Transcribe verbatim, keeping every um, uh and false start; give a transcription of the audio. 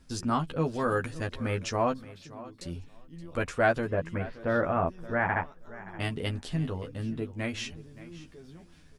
is not a word that may draw jealousy, but rather that may stir up wrath and enkindle indignation.